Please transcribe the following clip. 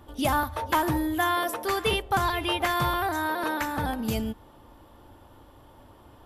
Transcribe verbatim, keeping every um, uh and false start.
யா அல்லாஹ் ஸ்துதி பாடிடாம்.